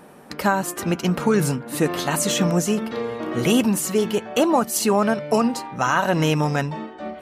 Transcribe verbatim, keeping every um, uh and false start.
Podcast mit Impulsen für klassische Musik, Lebenswege, Emotionen und Wahrnehmungen.